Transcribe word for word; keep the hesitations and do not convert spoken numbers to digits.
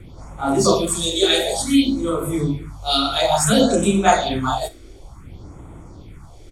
uh, this opportunity, I actually, you know, view, uh, I started thinking back in my